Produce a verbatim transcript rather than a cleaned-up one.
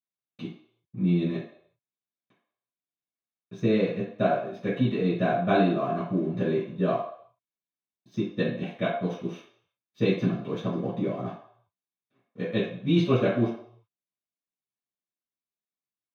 Niin se, että sitä Kid-Atä välillä aina kuunteli ja sitten ehkä joskus seitsemäntoistavuotiaana. Et viisitoista ja kuus